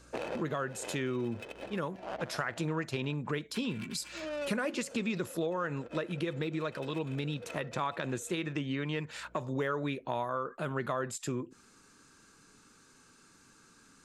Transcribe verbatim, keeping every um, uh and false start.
regards to, you know, attracting and retaining great teams. Can I just give you the floor and let you give maybe like a little mini TED Talk on the State of the Union of where we are in regards to